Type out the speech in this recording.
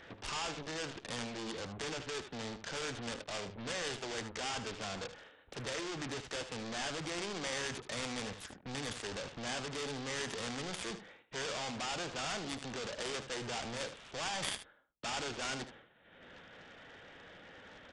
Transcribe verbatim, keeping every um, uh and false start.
positives and the uh, benefits and encouragement of marriage the way God designed it. Today we'll be discussing navigating marriage and ministry. ministry. That's navigating marriage and ministry. Here on By Design, you can go to A F A dot net slash By Design.